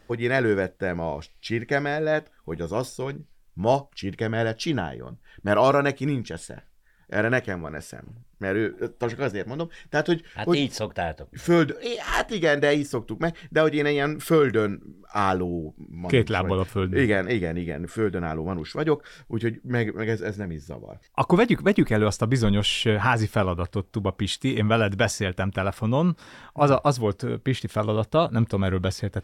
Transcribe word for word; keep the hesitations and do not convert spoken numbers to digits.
hogy én elővettem a csirke mellett, hogy az asszony ma csirke mellett csináljon. Mert arra neki nincs esze. Erre nekem van eszem. Mert ő, csak azért mondom. Tehát, hogy, hát hogy így szoktátok. Föld, hát igen, de így szoktuk meg. De hogy én ilyen földön álló manus Két lábbal a földön. Igen, igen, igen. Földön álló manus vagyok. Úgyhogy meg, meg ez, ez nem is zavar. Akkor vegyük, vegyük elő azt a bizonyos házi feladatot, Tuba Pisti. Én veled beszéltem telefonon. Az, a, az volt Pisti feladata, nem tudom, erről beszéltetek